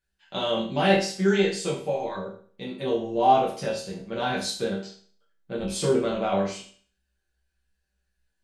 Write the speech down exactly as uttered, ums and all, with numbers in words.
Um, my experience so far in, in a lot of testing, I mean, I have spent an absurd amount of hours